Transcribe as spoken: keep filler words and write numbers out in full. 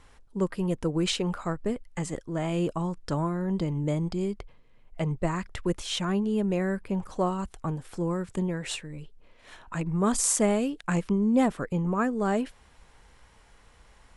looking at the wishing carpet as it lay all darned and mended and backed with shiny American cloth on the floor of the nursery. I must say I've never in my life